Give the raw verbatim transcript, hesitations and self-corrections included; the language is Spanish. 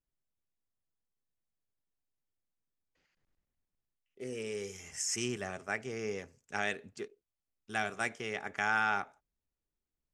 Eh, sí, la verdad que, a ver, yo- la verdad que acá